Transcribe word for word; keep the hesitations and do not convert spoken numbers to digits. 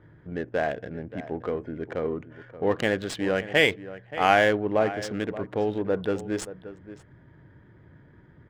submit that, and then people go through the code? Or can it just be like, hey, I would like to submit a proposal that does this